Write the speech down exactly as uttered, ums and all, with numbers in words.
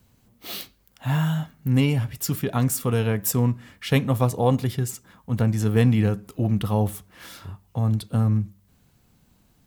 Ja, nee, habe ich zu viel Angst vor der Reaktion. Schenk noch was Ordentliches und dann diese Wendy da oben drauf. Und ähm,